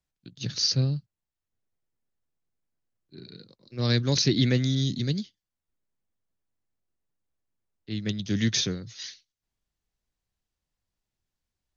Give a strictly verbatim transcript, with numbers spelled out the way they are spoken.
Je veux dire ça. Euh, noir et blanc, c'est Imani. Imani? Et Imani Deluxe. euh,